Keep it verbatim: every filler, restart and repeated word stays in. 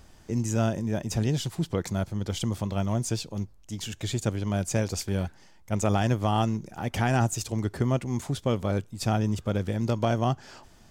in dieser, in dieser italienischen Fußballkneipe mit der Stimme von dreiundneunzig und die Geschichte habe ich immer erzählt, dass wir ganz alleine waren. Keiner hat sich darum gekümmert um Fußball, weil Italien nicht bei der W M dabei war.